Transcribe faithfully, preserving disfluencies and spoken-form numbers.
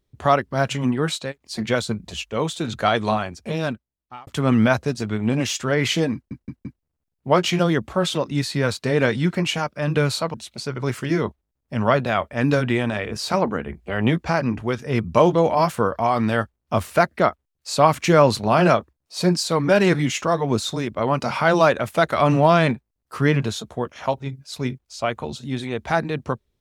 product matching in your state, suggested dosage guidelines, and optimum methods of administration. Once you know your personal E C S data, you can shop Endo supplements specifically for you. And right now, EndoDNA is celebrating their new patent with a BOGO offer on their Effecca soft gels lineup. Since so many of you struggle with sleep, I want to highlight Effecca Unwind, created to support healthy sleep cycles using a patented